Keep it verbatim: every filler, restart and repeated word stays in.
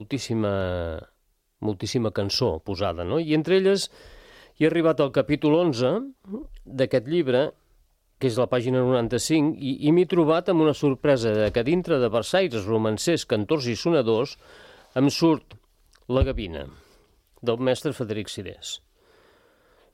moltíssima, moltíssima cançó posada, no? I entre elles hi ha arribat al capítol onze d'aquest llibre, que és la pàgina noranta-cinc, i, i m'he trobat amb una sorpresa de que dintre de versaires, romancers, cantors i sonadors em surt La gavina, del mestre Frederic Sidés.